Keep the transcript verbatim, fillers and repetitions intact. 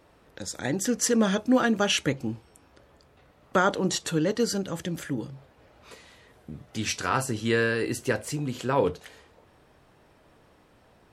Das Einzelzimmer hat nur ein Waschbecken. Bad und Toilette sind auf dem Flur. Die Straße hier ist ja ziemlich laut.